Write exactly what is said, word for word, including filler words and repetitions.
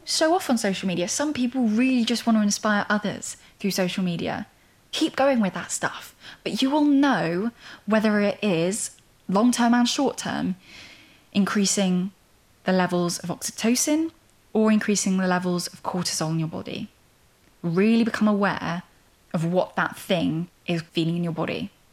show off on social media. Some people really just want to inspire others through social media. Keep going with that stuff, but you will know whether it is long-term and short-term increasing the levels of oxytocin or increasing the levels of cortisol in your body. Really become aware of what that thing is feeling in your body.